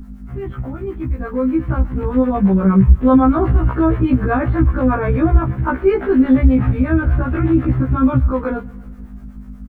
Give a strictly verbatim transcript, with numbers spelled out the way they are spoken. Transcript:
Школьники, педагоги с основным лабором Ломоносовского и Гатчинского районов, активисты движения первых, сотрудники Сосновоборского городского